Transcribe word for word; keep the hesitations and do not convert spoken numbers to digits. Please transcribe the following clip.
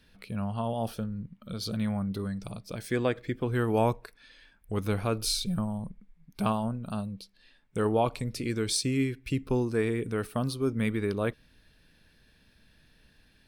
You know, how often is anyone doing that? I feel like people here walk with their heads, you know, down, and they're walking to either see people they they're friends with, maybe they like.